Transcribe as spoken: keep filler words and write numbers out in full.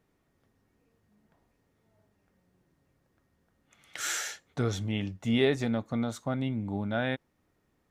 dos mil diez, yo no conozco a ninguna de